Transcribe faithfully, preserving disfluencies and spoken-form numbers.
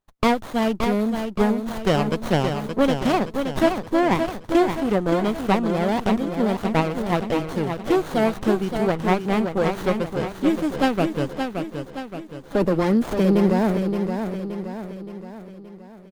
Outside germs don't stand a chance when it can't. Check Clorox. Kill Pseudomonas, Salmonella, and influenza virus type A two. Kill SARS CoV two and hard non-porous surfaces. Use as directed. For the ones standing guard.